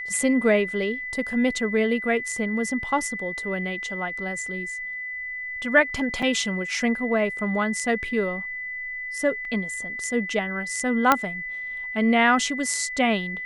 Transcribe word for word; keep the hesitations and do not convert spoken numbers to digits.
To sin gravely, to commit a really great sin, was impossible to a nature like Leslie's. Direct temptation would shrink away from one so pure, so innocent, so generous, so loving, and now she was stained,